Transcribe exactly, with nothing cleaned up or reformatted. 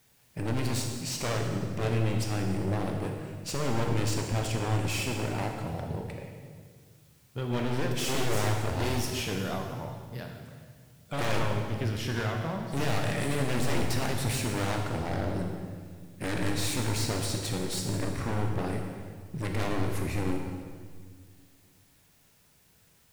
And let me just start, but any time you want, but somebody wrote me and said, Pastor Ron, is sugar alcohol okay? But what is it? Sugar alcohol. It is sugar alcohol. Yeah. Oh, uh, because of sugar alcohol? Yeah, and then there's eight types of sugar alcohol and, and sugar substitutes that are approved by the government for human